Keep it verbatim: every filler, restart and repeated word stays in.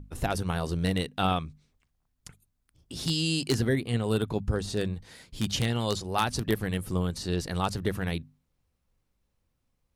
a thousand miles a minute. Um, he is a very analytical person. He channels lots of different influences and lots of different ideas